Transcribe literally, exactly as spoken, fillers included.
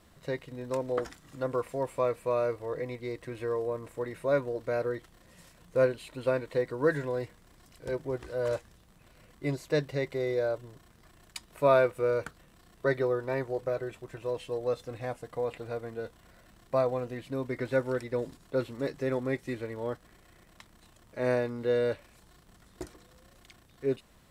taking the normal number four five five or N E D A two oh one forty-five volt battery that it's designed to take originally, it would uh, instead take a um, five uh, regular nine volt batteries, which is also less than half the cost of having to buy one of these new, because Eveready don't doesn't ma they don't make these anymore, and uh, it's